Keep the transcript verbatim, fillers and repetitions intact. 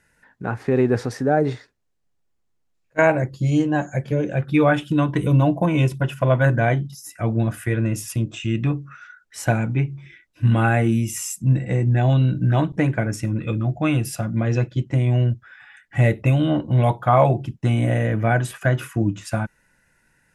na feira aí da sua cidade? Cara, aqui, na, aqui, eu- aqui eu acho que não tem, eu não conheço, para te falar a verdade, se- alguma feira nesse sentido, sabe? Mas é, não, não tem, cara, assim, eu, eu não conheço, sabe? Mas aqui tem um, é, tem um, um local que tem é, vários fast food, sabe?